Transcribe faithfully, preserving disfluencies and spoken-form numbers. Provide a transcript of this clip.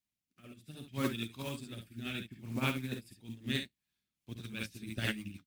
allo stato attuale delle cose la finale più probabile, secondo me, potrebbe essere Italia-Inghilterra.